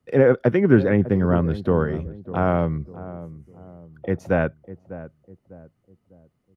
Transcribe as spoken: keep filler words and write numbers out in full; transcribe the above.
And I I think if there's anything around the story, um, it's that